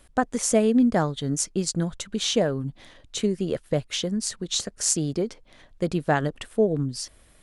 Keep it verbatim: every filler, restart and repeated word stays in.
But the same indulgence is not to be shown to the affections which succeeded the developed forms.